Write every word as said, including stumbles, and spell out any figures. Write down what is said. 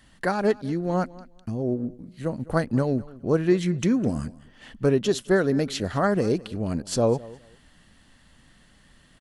Got it, you want, oh, you don't quite know what it is you do want, but it just fairly makes your heart ache. You want it so.